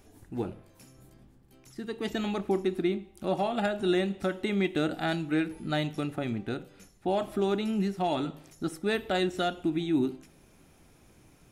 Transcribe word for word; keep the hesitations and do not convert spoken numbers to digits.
one. See the question number forty-three. A hall has length thirty meter and breadth nine point five meter. For flooring this hall, the square tiles are to be used.